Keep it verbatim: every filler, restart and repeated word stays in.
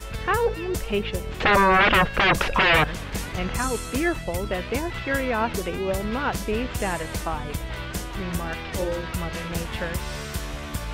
How impatient some little folks are, and how fearful that their curiosity will not be satisfied, remarked Old Mother Nature.